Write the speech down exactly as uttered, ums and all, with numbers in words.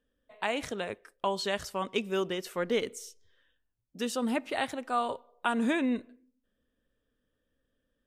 eigenlijk al zegt van ik wil dit voor dit. Dus dan heb je eigenlijk al aan hun